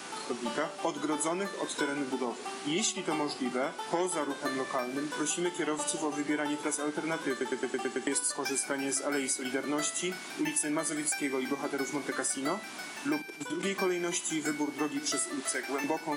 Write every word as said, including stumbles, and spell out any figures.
chodnikach odgrodzonych od terenu budowy. Jeśli to możliwe, poza ruchem lokalnym prosimy kierowców o wybieranie tras alternatywy. Jest skorzystanie z Alei Solidarności, ulicy Mazowieckiego i Bohaterów Monte Cassino lub w drugiej kolejności wybór drogi przez ulicę Głęboką